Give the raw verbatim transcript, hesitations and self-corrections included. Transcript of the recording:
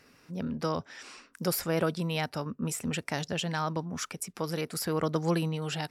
idem do, do svojej rodiny, a to myslím, že každá žena alebo muž, keď si pozrie tú svoju rodovú líniu, že